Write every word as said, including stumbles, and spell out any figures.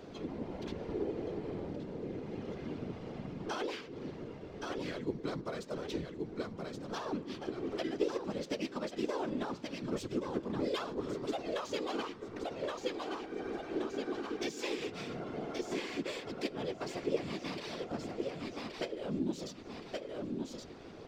¿Hay algún plan para esta noche? ¿Algún plan para esta noche? Oh, ¿lo dice por este viejo vestido o no? Este viejo vestido o no? No se mueva. No se mueva. No se mueva. Sé, sé que no le pasaría nada. No le pasaría nada. Pero no se... Pero no se...